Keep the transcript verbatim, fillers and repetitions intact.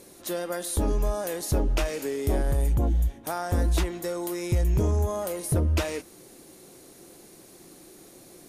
제발 숨어 있어 baby yeah. 하얀 침대 위에 누워 있어 baby